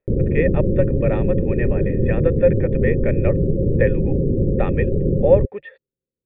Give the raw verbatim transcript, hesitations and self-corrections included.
کہ اب تک برآمد ہونے والے زیادہ تر کتبے کنڑ، تیلگو، تامل اور کچھ